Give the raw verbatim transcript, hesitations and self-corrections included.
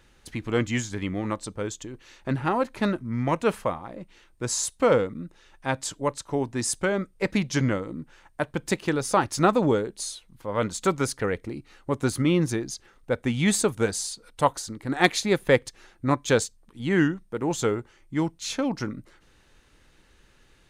People don't use it anymore, not supposed to, and how it can modify the sperm at what's called the sperm epigenome at particular sites. In other words, if I've understood this correctly, what this means is that the use of this toxin can actually affect not just you, but also your children.